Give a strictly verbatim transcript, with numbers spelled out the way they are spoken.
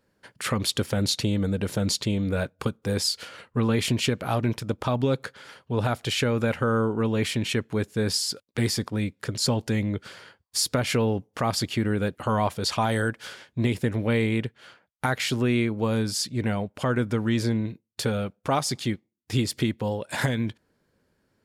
Trump's defense team and the defense team that put this relationship out into the public will have to show that her relationship with this basically consulting special prosecutor that her office hired, Nathan Wade, actually was, you know, part of the reason to prosecute these people. And